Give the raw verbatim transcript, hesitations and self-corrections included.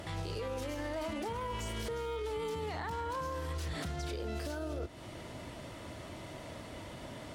You lay next to me, I drink cold.